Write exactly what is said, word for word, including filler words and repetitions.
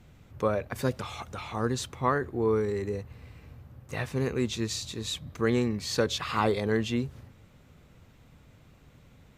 But I feel like the the hardest part would definitely just just bringing such high energy.